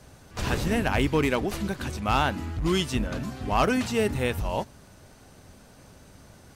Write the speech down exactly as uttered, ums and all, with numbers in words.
자신의 라이벌이라고 생각하지만 루이지는 와루이지에 대해서